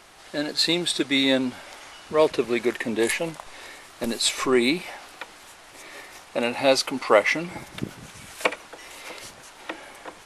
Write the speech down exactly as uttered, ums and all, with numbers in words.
and it seems to be in relatively good condition, and it's free, and it has compression.